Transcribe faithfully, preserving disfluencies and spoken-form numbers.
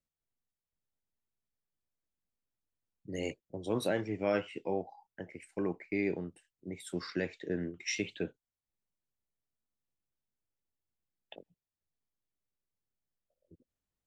Nee, und sonst eigentlich war ich auch eigentlich voll okay und nicht so schlecht in Geschichte.